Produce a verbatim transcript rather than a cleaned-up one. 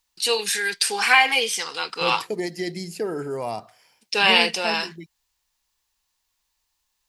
就是土嗨类型的歌。特别接地气儿是吧？因为对对。他这个